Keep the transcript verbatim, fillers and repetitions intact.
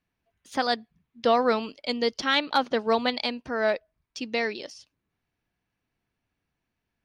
Celendorum in the time of the Roman Emperor Tiberius.